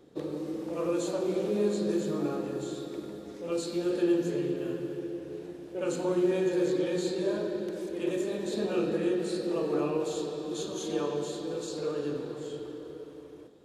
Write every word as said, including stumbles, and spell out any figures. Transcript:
per les famílies desnonades, per als que no tenen feina, per als moviments d'església que defensen els drets laborals i socials dels treballadors.